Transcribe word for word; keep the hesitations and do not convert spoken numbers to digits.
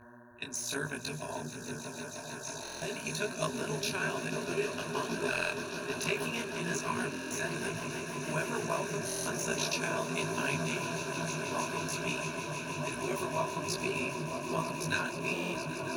and servant of all. Then he took a little child and put it among them, and taking it in his arms, said to them, "Whoever welcomes one such child in my name welcomes me, and whoever welcomes me welcomes not me,